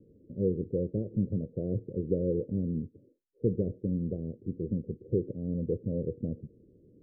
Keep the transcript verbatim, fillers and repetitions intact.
I report that can come across as though I'm suggesting that people need to take on additional responsibility